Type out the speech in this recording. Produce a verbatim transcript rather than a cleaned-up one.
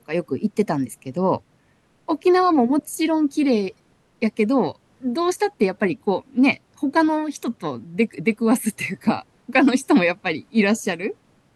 かよく行ってたんですけど、沖縄ももちろん綺麗やけど、どうしたってやっぱりこうね、他の人と出く、出くわすっていうか、他の人もやっぱりいらっしゃる。